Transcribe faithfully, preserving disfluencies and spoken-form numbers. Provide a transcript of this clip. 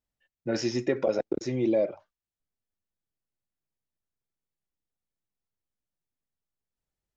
No sé si te pasa algo similar.